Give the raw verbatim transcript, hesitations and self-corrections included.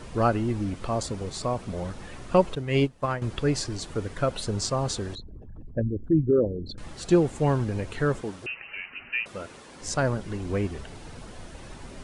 Roddy, the possible sophomore, helped a maid find places for the cups and saucers, and the three girls, still formed in a careful group, silently waited.